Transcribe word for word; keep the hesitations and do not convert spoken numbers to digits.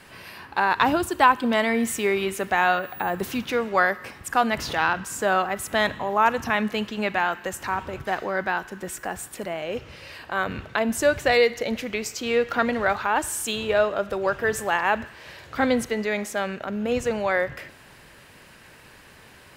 Uh, I host a documentary series about uh, the future of work. It's called Next Jobs. So I've spent a lot of time thinking about this topic that we're about to discuss today. Um, I'm so excited to introduce to you Carmen Rojas, C E O of the Workers Lab. Carmen's been doing some amazing work